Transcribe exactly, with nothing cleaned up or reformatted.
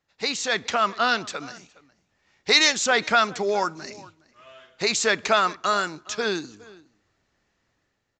He said, come unto me. He didn't say come toward me. He said, come unto